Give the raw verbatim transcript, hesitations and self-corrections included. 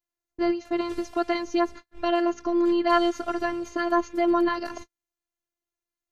de diferentes potencias para las comunidades organizadas de monagas.